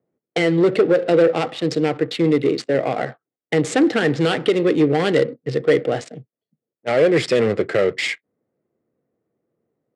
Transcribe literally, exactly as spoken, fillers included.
and look at what other options and opportunities there are. And sometimes not getting what you wanted is a great blessing. Now, I understand with a coach,